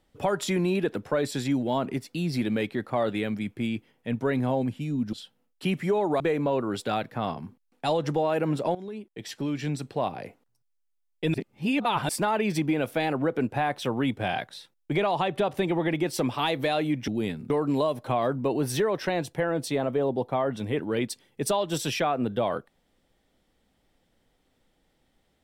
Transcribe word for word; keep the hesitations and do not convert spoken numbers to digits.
Parts you need at the prices you want, it's easy to make your car the M V P and bring home huge. Keep your ride at ebay motors dot com. Eligible items only, exclusions apply. In the it's not easy being a fan of ripping packs or repacks. We get all hyped up thinking we're going to get some high-value win. Jordan Love card, but with zero transparency on available cards and hit rates, it's all just a shot in the dark.